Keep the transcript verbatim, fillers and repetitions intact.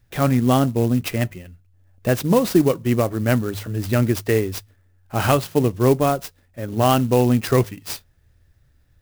county lawn bowling champion. That's mostly what Bebop remembers from his youngest days, a house full of robots and lawn bowling trophies.